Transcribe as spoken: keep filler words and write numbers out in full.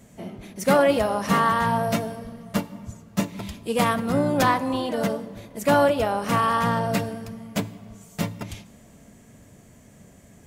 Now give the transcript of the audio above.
Let's go to your house. You got a moon rock needle. Let's go to your house.